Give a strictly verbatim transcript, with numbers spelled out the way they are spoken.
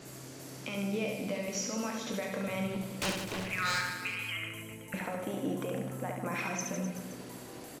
And yet there is so much to recommend if you are healthy eating, like my husband.